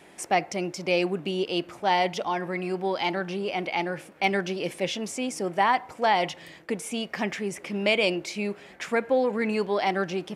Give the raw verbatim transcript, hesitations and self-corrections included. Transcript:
Expecting today would be a pledge on renewable energy and ener energy efficiency. So that pledge could see countries committing to triple renewable energy